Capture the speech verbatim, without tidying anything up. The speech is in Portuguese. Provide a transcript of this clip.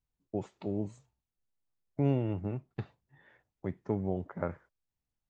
Gostoso. Uhum. Muito bom, cara.